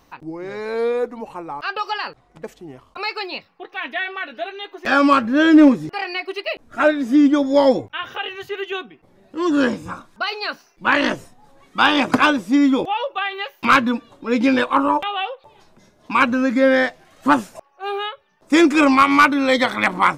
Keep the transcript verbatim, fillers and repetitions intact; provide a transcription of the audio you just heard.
wee du mu xalaat. ah doo ko laal. def ci ñeex. may ko ñeex. pourtant jaay maat dara nekku si. jaay maat dara nekku si. dara nekku ci kay. xarit si Diop woowu. ah xarit si Diop bi. nu mu tuddee sax. Baye Niass. Baye Niass. Baye Niass xarit si Diop. waaw Baye Niass. maat mu la génnee oto. waaw waaw. maat la génnee fas. seen kër ma maat lay jox dépense.